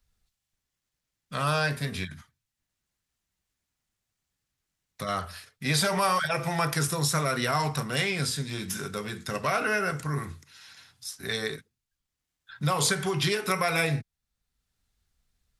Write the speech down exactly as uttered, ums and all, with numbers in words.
Ah, entendi. Tá. Isso é uma, era por uma questão salarial também, assim, de, de- da vida de trabalho, ou era por... é, não, você podia trabalhar em...